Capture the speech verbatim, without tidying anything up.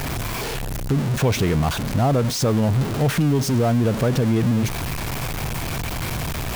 Vorschläge machen. Na, das ist also noch offen sozusagen, wie das weitergeht.